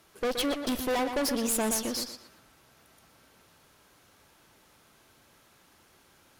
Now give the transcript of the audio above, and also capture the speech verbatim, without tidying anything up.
pecho y flancos grisáceos.